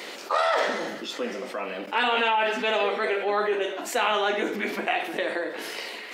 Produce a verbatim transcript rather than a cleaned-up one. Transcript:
He just leans in the front end. I don't know, I just bent over a freaking organ that sounded like it would be back there.